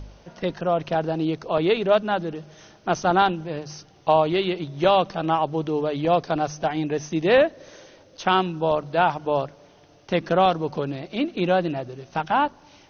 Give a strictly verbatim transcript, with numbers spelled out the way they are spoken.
تکرار کردن یک آیه ایراد نداره. مثلا به آیه ایاک نعبد و ایاک نستعین رسیده چند بار ده بار تکرار بکنه، این ایرادی نداره. فقط